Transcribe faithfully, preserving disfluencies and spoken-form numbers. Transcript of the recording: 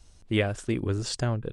The athlete was astounded.